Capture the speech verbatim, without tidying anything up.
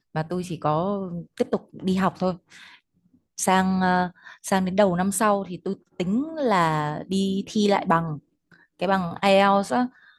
và tôi chỉ có tiếp tục đi học thôi. Sang ờ, sang đến đầu năm sau thì tôi tính là đi thi lại bằng cái bằng ai eo á,